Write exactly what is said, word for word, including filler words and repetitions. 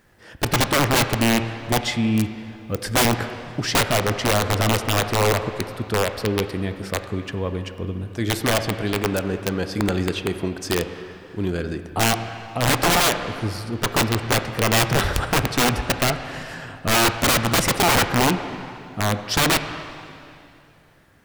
Pretože to už má keby väčší cvink v ušiach a v očiach zamestnávateľov, ako keď tuto absolvujete nejaké Sladkovičov alebo niečo podobné. Takže sme vlastne pri legendárnej téme signalizačnej funkcie univerzít. A, ale to je, opakujem to už piatýkrát na to, čo je data, pred desiatimi rokmi človek